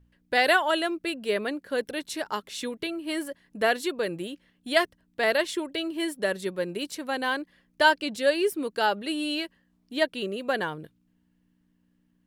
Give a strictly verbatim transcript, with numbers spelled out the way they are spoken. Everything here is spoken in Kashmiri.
پیرا اولمپک گیمَن خٲطرٕ چھِ اکھ شوٹنگ ہٕنٛز درجہٕ بندی یتھ پیرا شوٹنگ ہٕنٛز درجہٕ بندی چھِ وَنان تاکہِ جایز مُقابلہٕ یِیہِ یقینی بناونہٕ۔